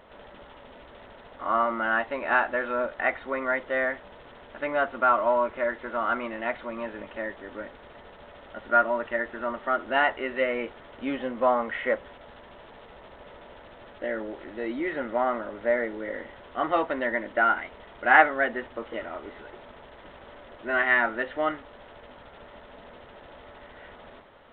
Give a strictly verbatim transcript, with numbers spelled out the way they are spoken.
Um, and I think uh, there's a X-Wing right there. I think that's about all the characters on, I mean, an X-Wing isn't a character, but that's about all the characters on the front. That is a Yuuzhan Vong ship. They're, the Yuuzhan Vong are very weird. I'm hoping they're going to die, but I haven't read this book yet, obviously. Then I have this one.